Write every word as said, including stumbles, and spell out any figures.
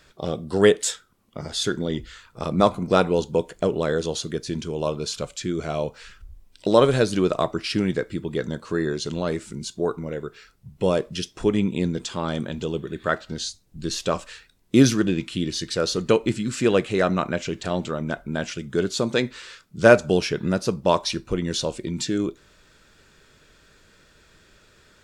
uh, grit. Uh, certainly, uh, Malcolm Gladwell's book Outliers also gets into a lot of this stuff too, how a lot of it has to do with opportunity that people get in their careers and life and sport and whatever, but just putting in the time and deliberately practicing this, this stuff is really the key to success. So don't, if you feel like, hey, I'm not naturally talented or I'm not naturally good at something, that's bullshit. And that's a box you're putting yourself into.